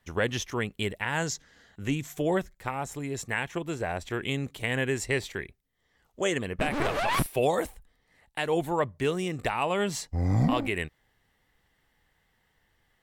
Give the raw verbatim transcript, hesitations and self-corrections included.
registering it as the fourth costliest natural disaster in Canada's history. Wait a minute, back it up. A fourth? At over a billion dollars? I'll get in.